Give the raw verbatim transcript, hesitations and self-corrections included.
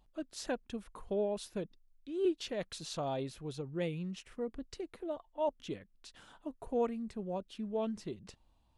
except, of course, that each exercise was arranged for a particular object, according to what you wanted.